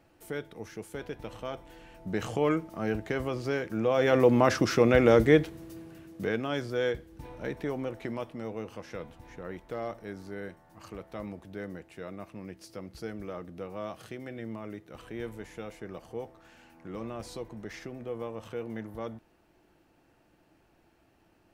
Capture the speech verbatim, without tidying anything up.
שופט או שופטת אחת בכל ההרכב הזה לא היה לו משהו שונה להגיד. בעיניי זה, הייתי אומר, כמעט מעורר חשד, שהייתה איזו החלטה מוקדמת, שאנחנו נצטמצם להגדרה הכי מינימלית, הכי יבשה של החוק, לא נעסוק בשום דבר אחר מלבד